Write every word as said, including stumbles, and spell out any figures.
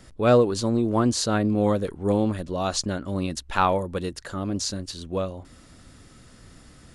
Well, it was only one sign more that Rome had lost not only its power but its common sense as well.